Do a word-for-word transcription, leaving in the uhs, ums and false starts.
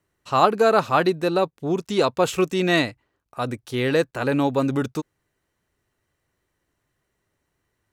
ಹಾಡ್ಗಾರ ಹಾಡಿದ್ದೆಲ್ಲ ಪೂರ್ತಿ ಅಪಶ್ರುತಿನೇ, ಅದ್ ಕೇಳೇ ತಲೆನೋವ್ ಬಂದ್ಬಿಡ್ತು.